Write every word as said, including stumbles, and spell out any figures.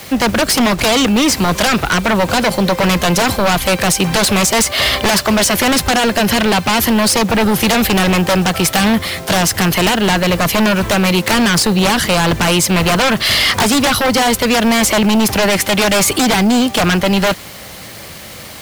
próximo que él mismo, Trump, ha provocado junto con Netanyahu hace casi dos meses. Las conversaciones para alcanzar la paz no se producirán finalmente en Pakistán tras cancelar la delegación norteamericana su viaje al país mediador. Allí viajó ya este viernes el ministro de Exteriores iraní, que ha mantenido